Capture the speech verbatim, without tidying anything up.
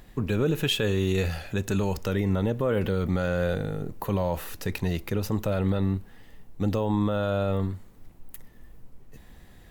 Och det är väl i och för sig lite låtar innan jag började med collage-tekniker och sånt där, men, men de...